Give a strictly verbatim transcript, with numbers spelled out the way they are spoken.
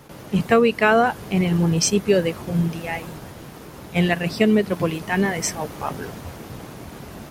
Está ubicada en el municipio de Jundiaí, en la región metropolitana de São Paulo.